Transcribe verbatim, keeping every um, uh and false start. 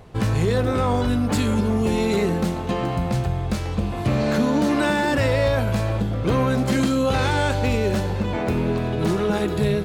Headlong into the wind, cool night air blowing through our hair, moonlight dance.